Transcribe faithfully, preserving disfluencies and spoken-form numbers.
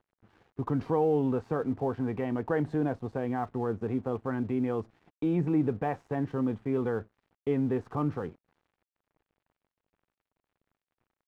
who controlled a certain portion of the game. Like Graham Souness was saying afterwards that he felt Fernandinho's easily the best central midfielder in this country.